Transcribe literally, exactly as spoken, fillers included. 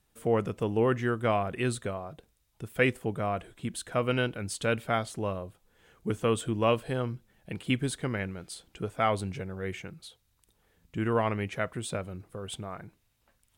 For that the Lord your God is God, the faithful God who keeps covenant and steadfast love with those who love him and keep his commandments to a thousand generations. Deuteronomy chapter seven, verse nine.